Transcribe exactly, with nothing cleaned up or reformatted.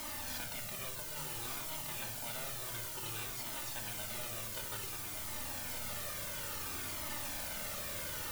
Se tituló como abogado en la Escuela de Jurisprudencia del Seminario de Montecristi.